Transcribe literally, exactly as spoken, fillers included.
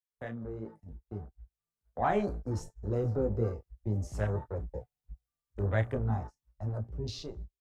family and team. Why is Labor Day being celebrated? To recognize and appreciate